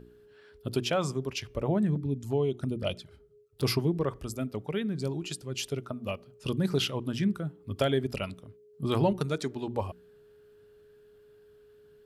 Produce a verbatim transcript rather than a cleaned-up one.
На той час з виборчих перегонів вибули двоє кандидатів. Тож у виборах президента України взяли участь двадцять чотири кандидати. Серед них лише одна жінка – Наталія Вітренко. Загалом кандидатів було багато.